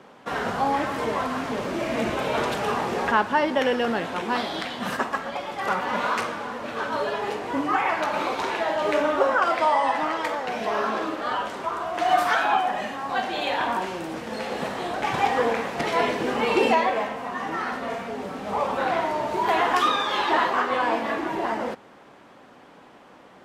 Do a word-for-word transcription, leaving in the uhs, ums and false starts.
ขาไพ่เดินเร็วๆหน่อยขาไพ่คุณแม่บอกคุณหาบอกมากเลยว่าดีอ่ะพี่แจ๊ค